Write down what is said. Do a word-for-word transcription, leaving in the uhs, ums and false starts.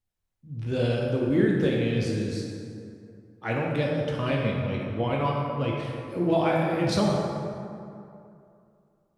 The the weird thing is is I don't get the timing, like, why not like, well, I in some